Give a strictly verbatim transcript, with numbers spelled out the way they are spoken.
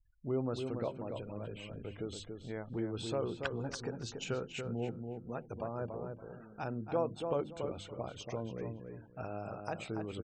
we almost we forgot almost my forgot generation because because yeah, we yeah, were so, we so let's get this church more, more like the Bible. And God, and God spoke, spoke to us quite strongly. strongly. Uh, actually, there was